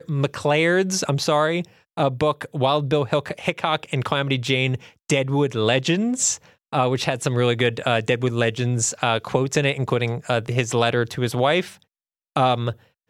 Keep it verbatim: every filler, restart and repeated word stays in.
McLaird's, I'm sorry, uh, book, Wild Bill Hickok and Calamity Jane, Deadwood Legends, uh, which had some really good uh, Deadwood Legends uh, quotes in it, including uh, his letter to his wife. Um,